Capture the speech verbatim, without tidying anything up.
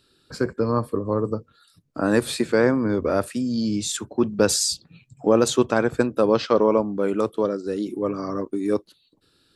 نفسك تمام في الحوار ده. انا نفسي فاهم يبقى في سكوت بس، ولا صوت، عارف انت، بشر ولا موبايلات ولا زعيق ولا عربيات.